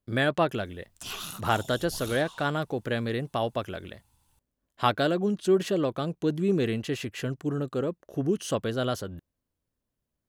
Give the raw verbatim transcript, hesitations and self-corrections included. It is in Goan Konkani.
मेळपाक लागले, भारताच्या सगळ्या काना कोपऱ्यामेरेन पावपाक लागलें. हाका लागून चडश्या लोकांक पदवी मेरेनचें शिक्षण पूर्ण करप खुबूच सोंपें जालां सध्या.